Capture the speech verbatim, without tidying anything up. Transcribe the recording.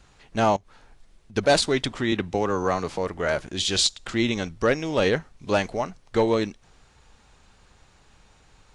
Now, the best way to create a border around a photograph is just creating a brand new layer, blank one, go in